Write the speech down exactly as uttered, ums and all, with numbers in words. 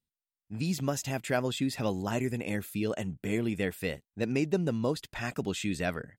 These must-have travel shoes have a lighter-than-air feel and barely their fit that made them the most packable shoes ever.